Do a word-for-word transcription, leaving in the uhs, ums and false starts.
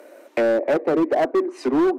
اتريد ابل ثرو